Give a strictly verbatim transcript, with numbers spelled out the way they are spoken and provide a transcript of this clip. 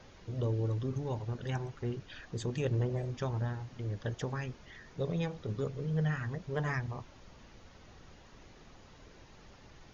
đầu đầu tư thu họ nó đem cái cái số tiền anh em cho người ta để người ta cho vay. Giống anh em tưởng tượng với ngân hàng đấy, ngân hàng đó